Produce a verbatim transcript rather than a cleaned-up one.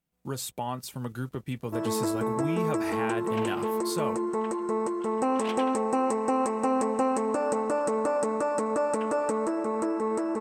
response from a group of people that just says like, we have had enough. So